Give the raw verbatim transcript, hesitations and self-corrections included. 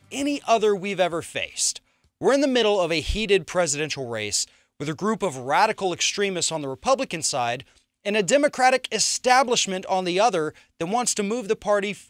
any other we've ever faced. We're in the middle of a heated presidential race with a group of radical extremists on the Republican side and a Democratic establishment on the other that wants to move the party